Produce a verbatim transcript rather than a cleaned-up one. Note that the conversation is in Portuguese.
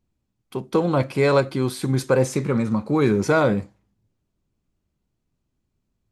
Tô tão naquela que os filmes parecem sempre a mesma coisa, sabe?